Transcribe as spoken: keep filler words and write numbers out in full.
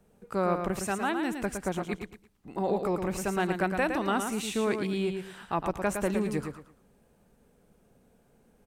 профессиональный, так скажем, и околопрофессиональный контент, у нас еще и подкаст о людях.